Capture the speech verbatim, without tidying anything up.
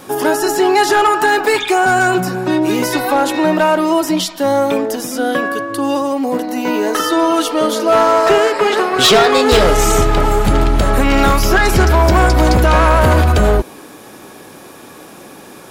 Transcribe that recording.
Francesinha já não tem picante, isso faz-me lembrar os instantes em que tu mordias os meus lábios. Johnny News. Não sei se vou aguentar.